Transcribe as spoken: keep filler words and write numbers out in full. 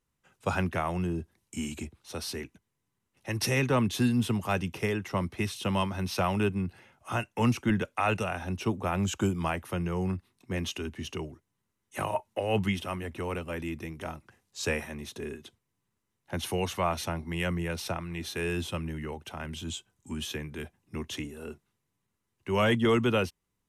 for han gavnede ikke sig selv. Han talte om tiden som radikal trumpist, som om han savnede den, og han undskyldte aldrig, at han to gange skød Mike Vanone med en stødpistol. Jeg var overbevist om, jeg gjorde det rigtigt dengang, sagde han i stedet. Hans forsvar sank mere og mere sammen i sædet, som New York Times' udsendte noterede. Du har ikke hjulpet dig